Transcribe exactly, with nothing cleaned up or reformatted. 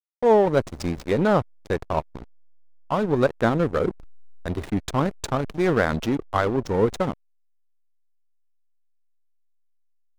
"Oh, that is easy enough," said Halfman. "I will let down a rope, and if you tie it tightly around you, I will draw it up."